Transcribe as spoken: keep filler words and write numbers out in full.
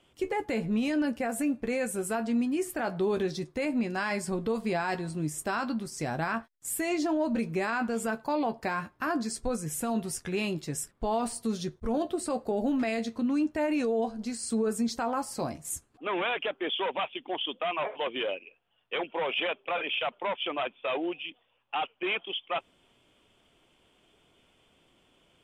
que determina que as empresas administradoras de terminais rodoviários no estado do Ceará sejam obrigadas a colocar à disposição dos clientes postos de pronto-socorro médico no interior de suas instalações. Não é que a pessoa vá se consultar na rodoviária. É um projeto para deixar profissionais de saúde atentos para